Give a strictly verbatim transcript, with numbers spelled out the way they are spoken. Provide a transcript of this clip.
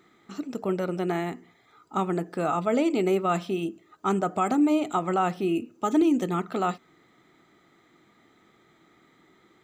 நகர்ந்து கொண்டிருந்தன. அவனுக்கு அவளே நினைவாகி அந்த படமே அவளாகி பதினைந்து நாட்களாகி